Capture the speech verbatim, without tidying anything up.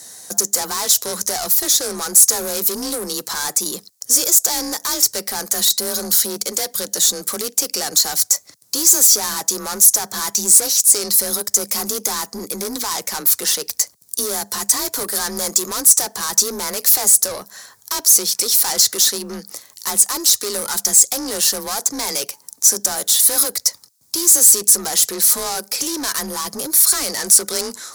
Der Wahlspruch der Official Monster Raving Loony Party. Sie ist ein altbekannter Störenfried in der britischen Politiklandschaft. Dieses Jahr hat die Monster Party sechzehn verrückte Kandidaten in den Wahlkampf geschickt. Ihr Parteiprogramm nennt die Monster Party Manifesto, absichtlich falsch geschrieben, als Anspielung auf das englische Wort Manic, zu Deutsch verrückt. Dieses sieht zum Beispiel vor, Klimaanlagen im Freien anzubringen